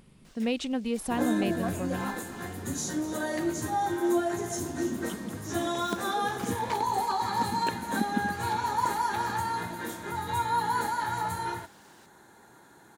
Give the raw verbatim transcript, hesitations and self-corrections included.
The matron of the asylum made them for me.